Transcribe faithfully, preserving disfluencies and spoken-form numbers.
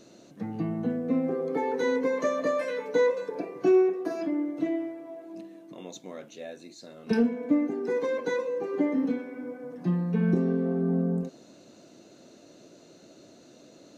Almost more a jazzy sound.